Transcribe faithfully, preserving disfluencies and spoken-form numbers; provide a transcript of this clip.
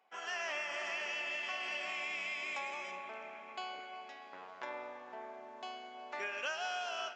Get up.